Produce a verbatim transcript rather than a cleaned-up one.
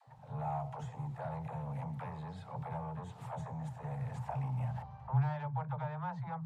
la possibilitat de que empreses, operadores facin esta, esta línia. Un aeropuerto que además sigue